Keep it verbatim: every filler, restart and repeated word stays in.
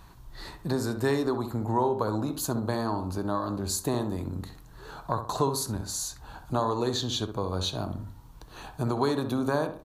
It is a day that we can grow by leaps and bounds in our understanding, our closeness, and our relationship of Hashem. And the way to do that